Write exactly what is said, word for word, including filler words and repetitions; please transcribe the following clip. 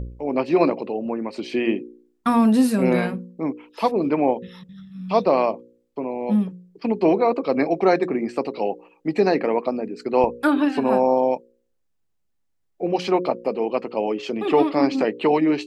同じようなことを思いますし。ああ、ですよね。うん、うん、多分でも、ただ、その、うん、その動画とかね、送られてくるインスタとかを見てないからわかんないですけど、はいはいはい、その、面白かった動画とかを一緒に共感したい、共有したい。